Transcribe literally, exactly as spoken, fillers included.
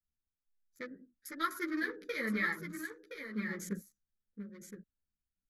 Você, você gosta de ler o quê, Você gosta de ler aliás? o quê, Pra ver se, aliás? pra ver se